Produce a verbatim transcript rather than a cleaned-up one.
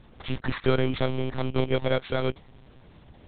지 그 시절의 의상은 감독의 허락상을